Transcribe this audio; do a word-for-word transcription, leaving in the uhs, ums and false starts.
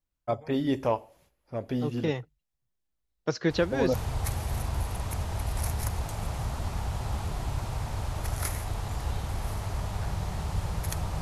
Un pays-État. C'est un pays-ville. Ok. Parce que tu as vu, Bon, là,